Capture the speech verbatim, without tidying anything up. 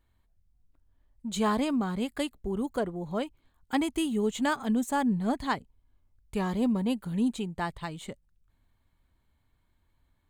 જ્યારે મારે કંઈક પૂરું કરવું હોય અને તે યોજના અનુસાર ન થાય ત્યારે મને ઘણી ચિંતા થાય છે.